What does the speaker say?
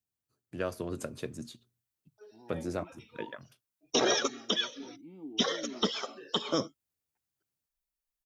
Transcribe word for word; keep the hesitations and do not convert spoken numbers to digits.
比较说是展现自己，本质上是不太一样的。因为我